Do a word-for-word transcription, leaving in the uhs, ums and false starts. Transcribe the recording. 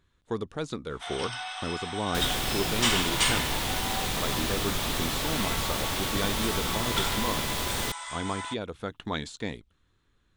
For the present, therefore, I was obliged to abandon the attempt. I endeavored to console myself with the idea that by this month I might yet effect my escape.